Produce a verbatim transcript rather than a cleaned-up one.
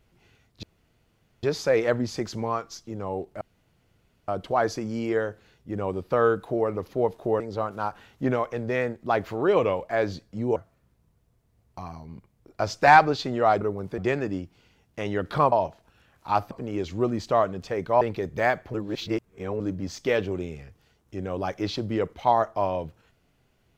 just say every six months, you know, uh, twice a year, you know, the third quarter, the fourth quarter, things aren't not, you know, and then like for real though, as you are um, establishing your identity and your come off, our company is really starting to take off. I think at that point, it should only be scheduled in, you know, like it should be a part of